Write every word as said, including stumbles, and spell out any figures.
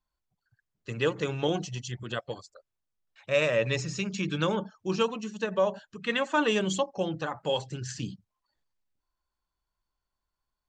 Entendeu? Tem um monte de tipo de aposta. É, nesse sentido, não o jogo de futebol, porque nem eu falei, eu não sou contra a aposta em si.